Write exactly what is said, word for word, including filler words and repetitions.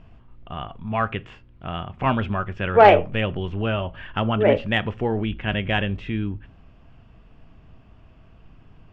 uh, markets, uh, farmers markets that are right. available as well. I wanted right. to mention that before we kind of got into